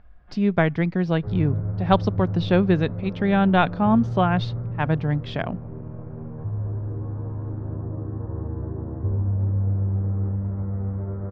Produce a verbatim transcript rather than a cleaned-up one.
to you by drinkers like you. To help support the show, visit patreon.com slash have a drink show.